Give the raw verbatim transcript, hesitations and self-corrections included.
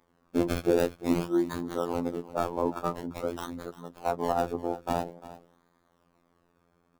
Instead, these regions are limited by low concentrations of metabolizable fat.